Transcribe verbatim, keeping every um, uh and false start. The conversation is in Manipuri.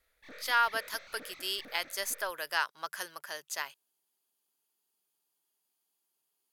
ꯆꯥꯕ ꯊꯛꯄꯒꯤꯗꯤ ꯑꯦꯗꯖꯁ ꯇꯧꯔꯒ ꯃꯈꯜ ꯃꯈꯜ ꯆꯥꯏ꯫